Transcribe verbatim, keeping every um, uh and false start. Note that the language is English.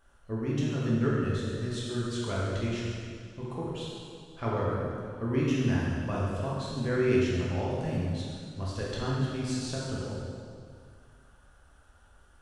A region of inertness is Earth's gravitation, of course. However, a region that, by the flux and variation of all things, must at times be susceptible